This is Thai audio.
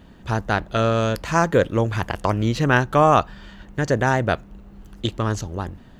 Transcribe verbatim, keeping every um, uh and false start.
ผ่าตัดเอ่อถ้าเกิดลงผ่าตัดตอนนี้ใช่ไหมก็น่าจะได้แบบอีกประมาณสองวัน